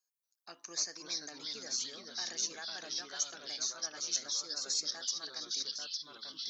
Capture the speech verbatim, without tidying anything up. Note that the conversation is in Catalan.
El procediment de liquidació es regirà per allò que estableixi la legislació de societats mercantils.